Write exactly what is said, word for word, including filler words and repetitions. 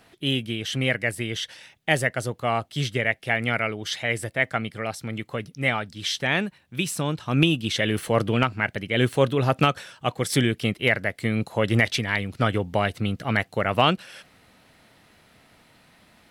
égés, mérgezés, ezek azok a kisgyerekkel nyaralós helyzetek, amikről azt mondjuk, hogy ne adj Isten, viszont ha mégis előfordulnak, már pedig előfordulhatnak, akkor szülőként érdekünk, hogy ne csináljunk nagyobb bajt, mint amekkora van.